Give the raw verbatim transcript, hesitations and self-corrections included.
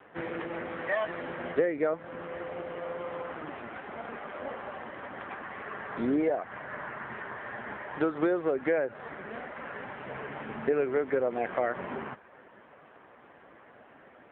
There you go. Yeah. Those wheels look good. They look real good on that car.